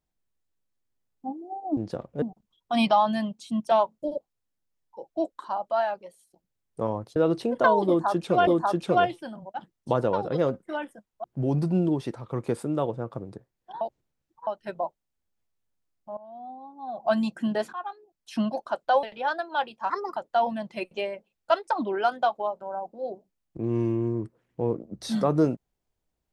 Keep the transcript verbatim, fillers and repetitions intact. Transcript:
오. 진짜. 아니, 나는 진짜 꼭, 꼭 가봐야겠어. 어, 진짜 나도 칭다오도 칭다오도 다 추천해. 큐알, 다 큐알 추천해. 쓰는 거야? 맞아, 맞아. 칭다오도 다 그냥 큐알 쓰는 거야? 모든 곳이 다 그렇게 쓴다고 생각하면 돼. 아, 대박. 어, 아니, 근데 사람, 중국 갔다 오들이 하는 말이 다 한 번 갔다 오면 되게 깜짝 놀란다고 하더라고. 음, 어, 치- 응. 나는